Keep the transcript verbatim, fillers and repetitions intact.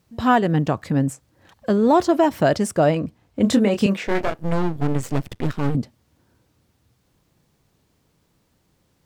Parliament documents. A lot of effort is going into making sure that no one is left behind.